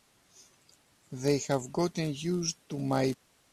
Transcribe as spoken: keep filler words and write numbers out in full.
They have gotten used to my